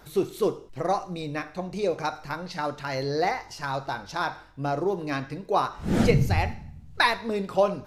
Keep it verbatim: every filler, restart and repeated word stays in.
สุดๆเพราะมีนักท่องเที่ยวครับทั้งชาวไทยและชาวต่างชาติมาร่วมงานถึงกว่า เจ็ดแสนแปดหมื่น คน